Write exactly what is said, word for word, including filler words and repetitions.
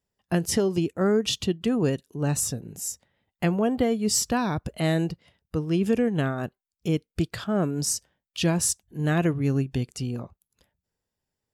until the urge to do it lessens. And one day you stop and, believe it or not, it becomes just not a really big deal.